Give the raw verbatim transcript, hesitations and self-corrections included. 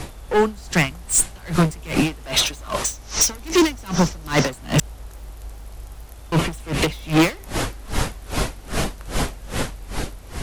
own strengths that are going to get you the best results. So I'll give you an example from my business. Focus for this year